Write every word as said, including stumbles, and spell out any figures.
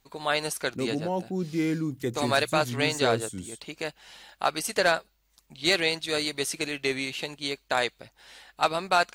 को माइनस कर दिया जाता है, तो हमारे पास रेंज आ जाती है। ठीक है, अब इसी तरह ये रेंज जो है ये बेसिकली डेविएशन की एक टाइप है। अब हम बात